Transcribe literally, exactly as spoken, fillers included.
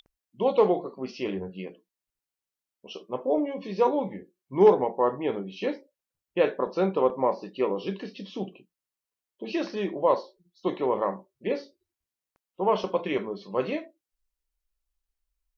до того, как вы сели на диету. Потому что, напомню физиологию. Норма по обмену веществ пять процентов от массы тела жидкости в сутки. То есть, если у вас сто килограмм вес, то ваша потребность в воде